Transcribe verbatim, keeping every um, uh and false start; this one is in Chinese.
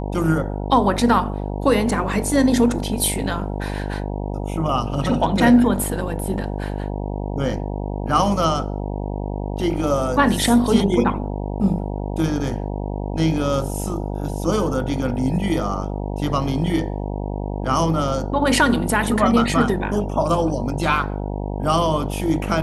就是哦，我知道《霍元甲》，我还记得那首主题曲呢，是吧？是黄沾作词的，我记得。对，然后呢，这个万里山河永不倒。嗯，对对对，那个四所有的这个邻居啊，街坊邻居，然后呢都会上你们家去看电视，对吧？都跑到我们家，然后去看。